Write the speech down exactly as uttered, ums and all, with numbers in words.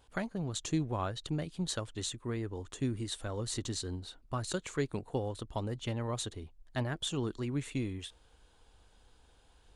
Franklin was too wise to make himself disagreeable to his fellow citizens by such frequent calls upon their generosity, and absolutely refused.